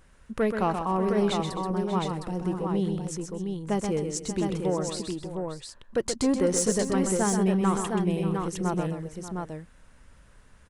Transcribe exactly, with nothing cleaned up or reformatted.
break, break off all relations with my wife by legal means, that is, to be divorced, but to do this so that my son may not remain with his mother.